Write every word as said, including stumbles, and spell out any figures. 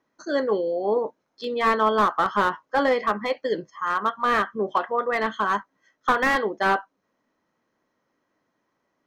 คือหนูกินยานอนหลับอะค่ะก็เลยทำให้ตื่นช้ามากๆหนูขอโทษด้วยนะคะคราวหน้าหนูจะ